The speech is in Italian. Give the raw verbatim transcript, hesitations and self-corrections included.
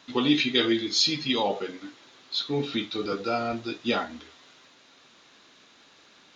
Si qualifica per il City Open, sconfitto da Dad Young.